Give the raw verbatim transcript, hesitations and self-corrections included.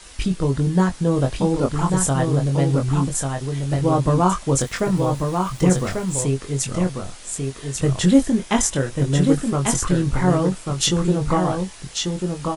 People do not know that Olga prophesied when the men were prophesied when the men while Barak was a tremble, Barak Deborah saved Israel. Deborah saved Israel. The Judith and Esther delivered from supreme peril, the children of God, the children of God.